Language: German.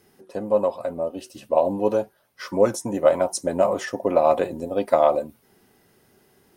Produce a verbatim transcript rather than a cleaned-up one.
Im September noch einmal richtig warm wurde, schmolzen die Weihnachtsmänner aus Schokolade in den Regalen.